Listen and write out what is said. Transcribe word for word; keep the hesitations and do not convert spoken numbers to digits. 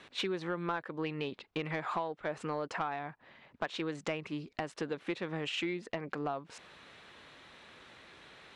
She was remarkably neat in her whole personal attire, but she was dainty as to the fit of her shoes and gloves.